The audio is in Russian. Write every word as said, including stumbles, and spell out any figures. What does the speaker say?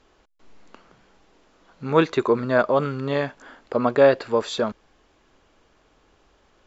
мультик у меня он мне помогает во всем